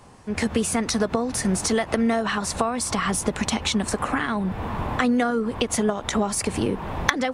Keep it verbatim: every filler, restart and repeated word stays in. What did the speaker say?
could be sent to the Boltons to let them know House Forrester has the protection of the crown. I know it's a lot to ask of you, and I